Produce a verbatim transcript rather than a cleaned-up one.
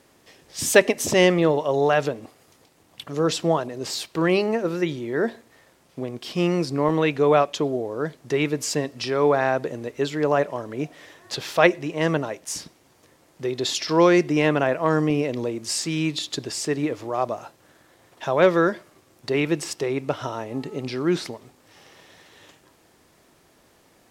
Second Samuel eleven, verse one. In the spring of the year, when kings normally go out to war, David sent Joab and the Israelite army to fight the Ammonites. They destroyed the Ammonite army and laid siege to the city of Rabbah. However, David stayed behind in Jerusalem.